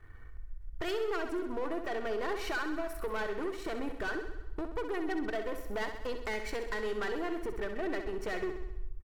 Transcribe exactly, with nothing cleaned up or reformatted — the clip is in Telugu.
ప్రేమ్ నాజీర్ మూడో తరమైన షాన్వాస్ కుమారుడు Shameer Khan Uppukandam brothers back in action అనే మలయాళ చిత్రంలో నటించాడు.